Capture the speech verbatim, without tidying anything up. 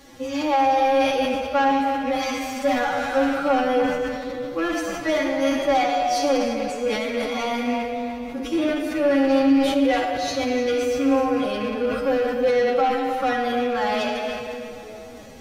Yeah, if I've messed up because we've spent the sections and we came through an introduction this morning because we're both running late.